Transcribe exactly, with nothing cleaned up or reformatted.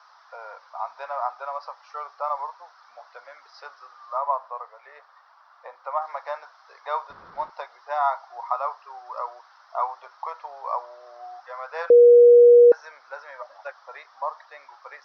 عندنا عندنا مثلا في الشغل بتاعنا برضو مهتمين بالسيلز لأبعد درجة. ليه؟ انت مهما كانت جودة المنتج بتاعك وحلاوته او او دقته او جمدانه، لازم لازم يبقى عندك فريق ماركتينج وفريق